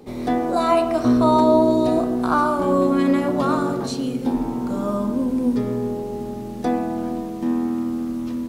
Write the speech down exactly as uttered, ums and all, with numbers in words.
like a hole, oh, and I watch you go.